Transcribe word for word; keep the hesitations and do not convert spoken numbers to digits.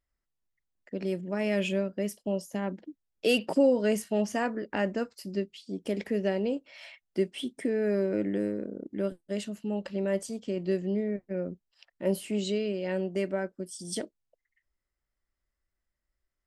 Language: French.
que les voyageurs responsables, éco-responsables adoptent depuis quelques années, depuis que le, le réchauffement climatique est devenu euh, un sujet et un débat quotidien.